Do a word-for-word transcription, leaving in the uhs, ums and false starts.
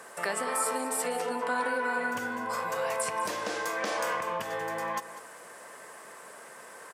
Сказать своим светлым порывом хватит.